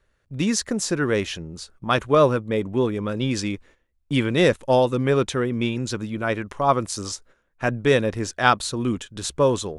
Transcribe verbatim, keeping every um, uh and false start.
These considerations might well have made William uneasy, even if all the military means of the United Provinces had been at his absolute disposal.